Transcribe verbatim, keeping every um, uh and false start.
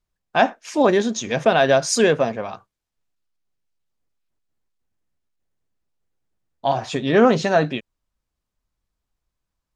哎，复活节是几月份来着？四月份是吧？哦，就也就是说你现在比